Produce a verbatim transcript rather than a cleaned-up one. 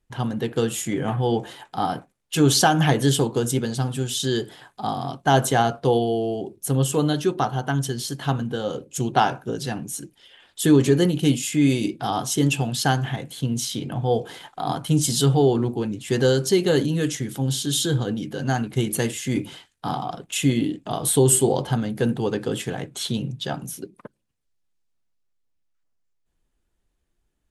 他们的歌曲，然后啊、呃就《山海》这首歌基本上就是啊、呃大家都怎么说呢？就把它当成是他们的主打歌这样子。所以我觉得你可以去啊、呃先从《山海》听起，然后啊、呃听起之后，如果你觉得这个音乐曲风是适合你的，那你可以再去啊、呃去啊、呃搜索他们更多的歌曲来听，这样子。